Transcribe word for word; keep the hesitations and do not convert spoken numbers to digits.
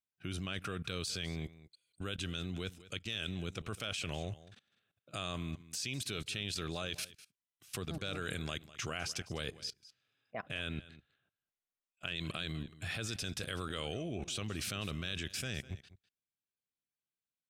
who's microdosing regimen with, again, with a professional, um, seems to have changed their life for the better in like drastic ways. Yeah. And I'm, I'm hesitant to ever go, oh, somebody found a magic thing.